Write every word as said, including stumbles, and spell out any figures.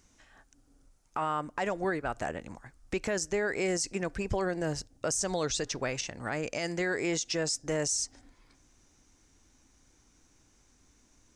Um, I don't worry about that anymore, because there is, you know, people are in the, a similar situation, right? And there is just this